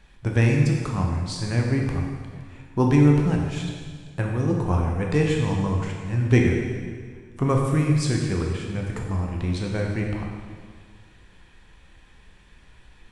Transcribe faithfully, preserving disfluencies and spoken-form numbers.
The veins of commerce in every part will be replenished and will acquire additional motion and vigor from a free circulation of the commodities of every part.